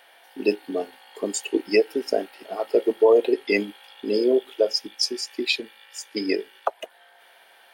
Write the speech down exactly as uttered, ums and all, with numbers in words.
Littmann konstruierte sein Theatergebäude im neoklassizistischen Stil.